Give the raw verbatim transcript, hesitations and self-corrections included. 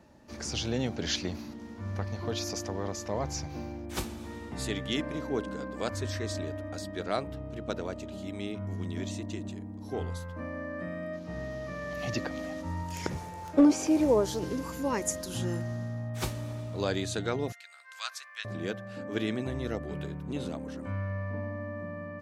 К сожалению, пришли. Так не хочется с тобой расставаться. Сергей Приходько, двадцать шесть лет, аспирант, преподаватель химии в университете, холост. Иди ко мне. Ну, Сережа, ну хватит уже. Лариса Головкина, двадцать пять лет, временно не работает, не замужем.